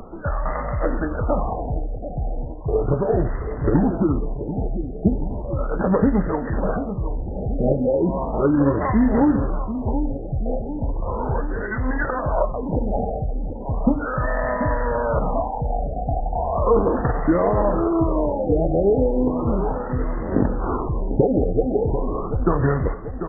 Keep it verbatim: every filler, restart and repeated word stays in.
Pas auf, der Muskel. Kann man hingeschaut. Also, zieh ruhig. Ja. Jawohl. Sauber, sauber. Danke.